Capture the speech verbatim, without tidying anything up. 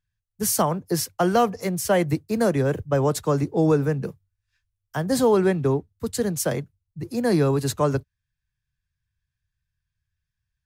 This sound is allowed inside the inner ear by what's called the oval window. And this oval window puts it inside the inner ear, which is called the